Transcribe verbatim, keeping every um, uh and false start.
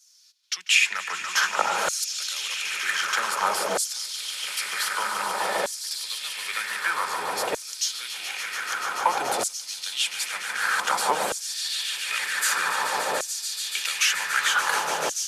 Czuć na policzku. Taka aura powoduje, że część z nas wraca do wspomnień, gdy podobna pogoda nie była zjawiskiem, lecz regułą. O tym, co zapamiętaliśmy z tamtych czasów, na ulicy pytał Szymon Majszak.